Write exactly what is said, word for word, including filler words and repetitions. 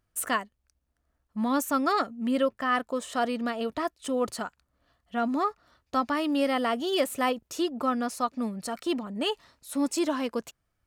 नमस्कार! मसँग मेरो कारको शरीरमा एउटा चोट छ, र म तपाईँ मेरा लागि यसलाई ठिक गर्न सक्नुहुन्छ कि भन्ने सोचिरहेको थिएँ।